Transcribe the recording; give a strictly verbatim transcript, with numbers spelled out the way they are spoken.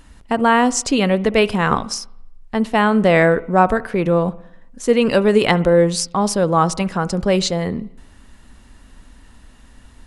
At last he entered the bakehouse, and found there Robert Creedle, sitting over the embers, also lost in contemplation.